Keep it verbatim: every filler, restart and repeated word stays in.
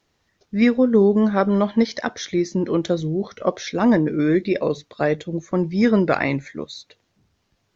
Virologen haben noch nicht abschließend untersucht, ob Schlangenöl die Ausbreitung von Viren beeinflusst.